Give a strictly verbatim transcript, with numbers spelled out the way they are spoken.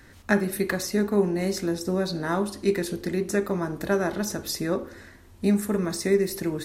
Edificació que uneix les dues naus i que s'utilitza com a entrada-recepció, informació i distribució.